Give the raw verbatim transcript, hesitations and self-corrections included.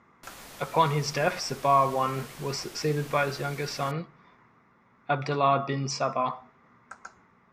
Upon his death, Sabah the First was succeeded by his younger son, Abdullah bin Sabah.